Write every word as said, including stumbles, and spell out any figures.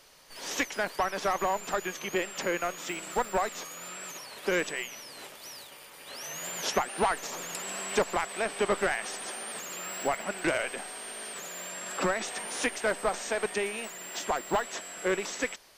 Six left minus half long, tightens keep in, turn unseen, one right, thirty. Strike right, to flat left over crest, one hundred. Crest, six left plus seventy, strike right, early six.